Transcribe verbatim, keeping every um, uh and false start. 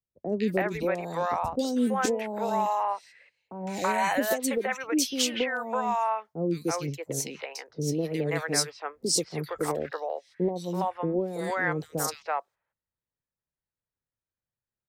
Everybody, everybody bra, bra, plunge, plunge bra. bra. Uh, uh, tipped everybody, everybody t-shirt bra. Always get to stand. stand. You never, you never notice them. Super, super comfortable. comfortable. Love them. Love them. Wear them nonstop.